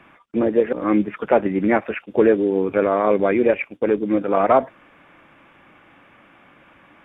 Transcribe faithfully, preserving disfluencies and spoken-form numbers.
Noi deja am discutat de dimineață și cu colegul de la Alba Iulia și cu colegul meu de la Arad.